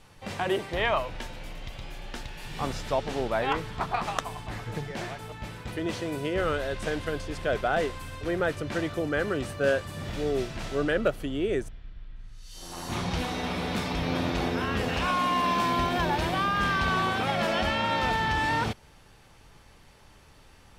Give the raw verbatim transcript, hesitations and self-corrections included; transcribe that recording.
How do you feel? Unstoppable, baby. Finishing here at San Francisco Bay, we made some pretty cool memories that we'll remember for years.